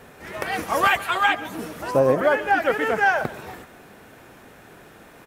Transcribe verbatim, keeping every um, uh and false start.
All right, all right. Stay there. Peter, Peter.